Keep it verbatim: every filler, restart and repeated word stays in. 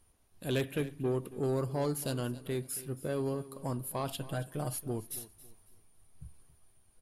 Electric Boat overhauls and undertakes repair work on fast attack class boats.